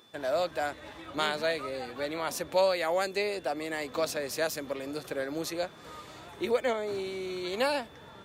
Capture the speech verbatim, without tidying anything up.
En la docta, más allá de que venimos a hacer poco y aguante, también hay cosas que se hacen por la industria de la música. Y bueno, y, y nada,